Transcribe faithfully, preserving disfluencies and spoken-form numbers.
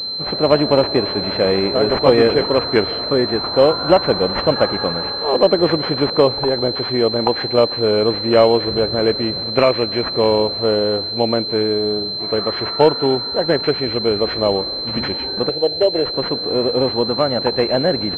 Przyprowadził po raz pierwszy dzisiaj tak, swoje, dzisiaj po raz pierwszy. swoje dziecko. Dlaczego? Skąd taki pomysł? No dlatego, żeby się dziecko jak najwcześniej od najmłodszych lat rozwijało, żeby jak najlepiej wdrażać dziecko w, w momenty tutaj właśnie sportu, jak najwcześniej, żeby zaczynało ćwiczyć. Bo to chyba dobry sposób rozładowania tej, tej energii.